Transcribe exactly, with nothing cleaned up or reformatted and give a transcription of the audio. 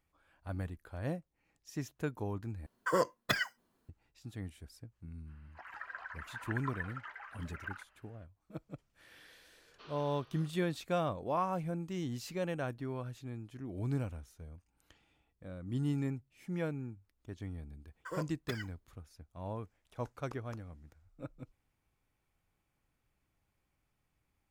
아메리카의 시스터 골든 헤어 신청해 주셨어요. 음, 역시 좋은 노래는 언제 들어도 좋아요. 어, 김지현 씨가 와 현디 이 시간에 라디오 하시는 줄 오늘 알았어요. 어, 미니는 휴면 계정이었는데 현디 때문에 풀었어요. 어, 격하게 환영합니다.